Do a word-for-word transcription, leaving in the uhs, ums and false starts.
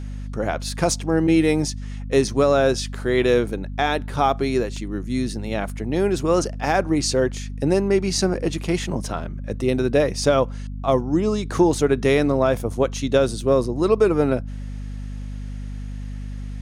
perhaps customer meetings, as well as creative and ad copy that she reviews in the afternoon, as well as ad research, and then maybe some educational time at the end of the day. So a really cool sort of day in the life of what she does, as well as a little bit of an